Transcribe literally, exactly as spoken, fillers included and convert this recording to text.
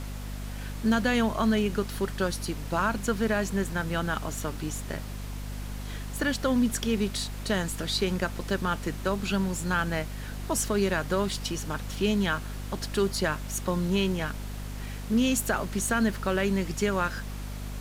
Nadają one jego twórczości bardzo wyraźne znamiona osobiste. Zresztą Mickiewicz często sięga po tematy dobrze mu znane, po swoje radości, zmartwienia, odczucia, wspomnienia. Miejsca opisane w kolejnych dziełach